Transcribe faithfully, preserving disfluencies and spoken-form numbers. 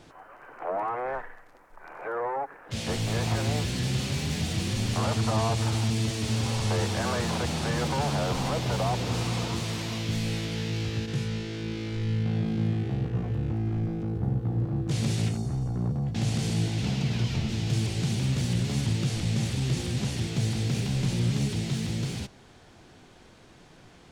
One, zero, ignition, liftoff. The M A six vehicle has lifted off.